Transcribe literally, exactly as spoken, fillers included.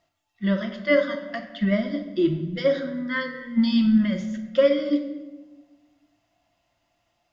Le recteur actuel est Bernanemeskel.